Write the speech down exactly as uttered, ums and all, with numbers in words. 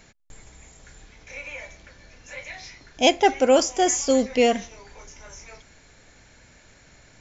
это просто супер